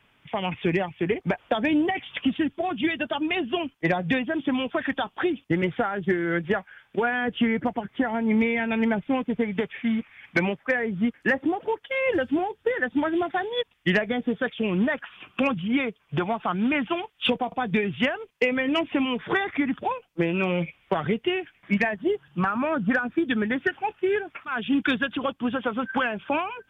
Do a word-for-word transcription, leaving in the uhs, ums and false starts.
femme harcelée, harcelée, bah, t'avais une ex qui s'est pendue dans ta maison. Et la deuxième, c'est mon frère que t'as pris. Des messages, euh, dire, ouais, tu es pas parti à animer, en animation, tu étais avec d'autres filles. Mais mon frère, il dit, laisse-moi tranquille, laisse-moi en paix, laisse-moi de ma famille. Il a gagné ses sexes, son ex, pendillé devant sa maison, son papa deuxième. Et maintenant, c'est mon frère qui le prend. Mais non, faut arrêter. Il a dit, maman, dis la fille de me laisser tranquille. Imagine que ça, tu repousses ça, ça, pour un femme.